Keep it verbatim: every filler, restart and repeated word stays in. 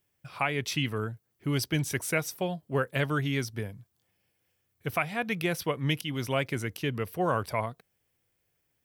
high achiever who has been successful wherever he has been. If I had to guess what Mickey was like as a kid before our talk,